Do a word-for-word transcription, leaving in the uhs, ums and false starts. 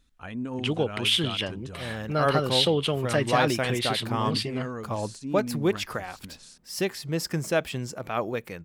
如果不是人，那它的受众在家里可以是什么东西呢？ Called What's Witchcraft? Six Misconceptions About Wiccan.